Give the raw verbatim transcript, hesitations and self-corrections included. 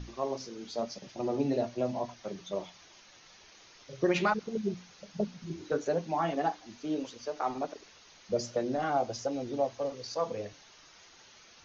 اخلص المسلسل، فانا بميل للافلام اكتر بصراحه. بس مش معنى كل بس مسلسلات معينه، لا، في مسلسلات عامه بستناها، بستنى نزولها بفارغ الصبر يعني.